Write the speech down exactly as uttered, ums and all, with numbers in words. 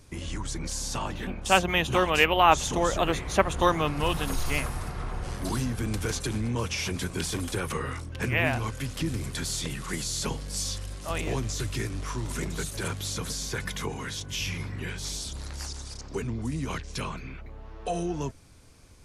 Using science. Besides the main story mode, they have a lot of story, other separate story mode modes in this game. We've invested much into this endeavor, and yeah. we are beginning to see results. Oh, yeah. Once again proving the depths of Sector's genius. When we are done, all of